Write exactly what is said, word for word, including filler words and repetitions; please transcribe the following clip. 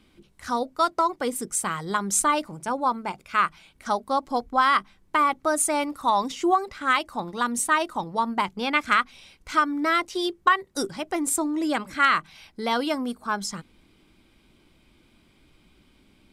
เขาก็ต้องไปศึกษาลำไส้ของเจ้าวอมแบตค่ะเขาก็พบว่า แปดเปอร์เซ็นต์ ของช่วงท้ายของลำไส้ของวอมแบตเนี่ยนะคะทำหน้าที่ปั้นอึให้เป็นทรงเหลี่ยมค่ะแล้วยังมีความสามารถ